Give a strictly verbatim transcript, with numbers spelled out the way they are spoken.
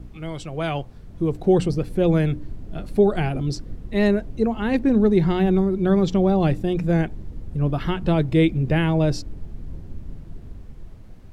Nerlens Noel, who of course was the fill-in uh, for Adams. And, you know, I've been really high on Nerlens Noel. I think that, you know, the hot dog gate in Dallas,